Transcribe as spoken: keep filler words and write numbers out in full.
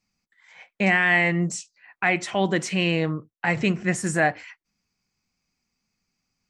And I told the team, I think this is a,